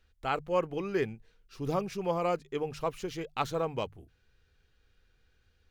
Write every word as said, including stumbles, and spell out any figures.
তারপর বললেন সুধাংশু মহারাজ এবং সবশেষে আসারাম বাপু।